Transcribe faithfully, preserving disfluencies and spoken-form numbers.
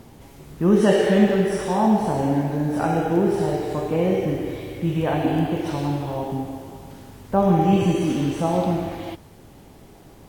Josef könnte uns fromm sein und uns alle Bosheit vergelten, die wir an ihn getan haben. Darum ließen sie ihm sagen,